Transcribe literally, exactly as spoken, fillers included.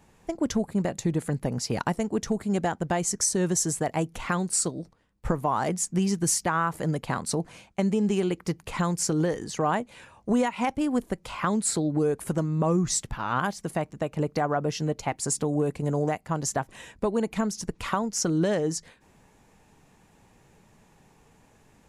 I think we're talking about two different things here. I think we're talking about the basic services that a council provides. These are the staff in the council, and then the elected councillors, right? We are happy with the council work for the most part, the fact that they collect our rubbish and the taps are still working and all that kind of stuff. But when it comes to the councillors,